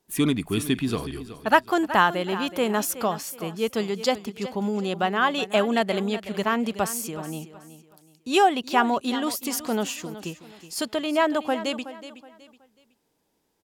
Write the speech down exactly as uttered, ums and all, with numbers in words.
Di questo episodio. Raccontare le vite nascoste dietro gli oggetti più comuni e banali è una delle mie più grandi passioni. Io li chiamo illustri sconosciuti, sottolineando quel debito